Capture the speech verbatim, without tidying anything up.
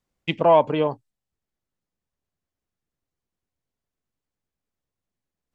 Sì, proprio.